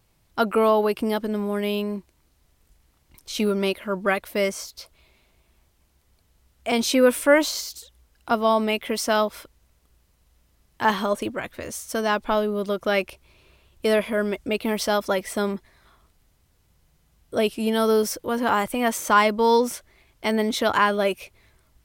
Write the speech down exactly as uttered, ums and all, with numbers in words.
a girl waking up in the morning. She would make her breakfast. And she would first of all make herself a healthy breakfast. So that probably would look like either her making herself like some, like, you know, those, what's it, I think that's acai bowls. And then she'll add like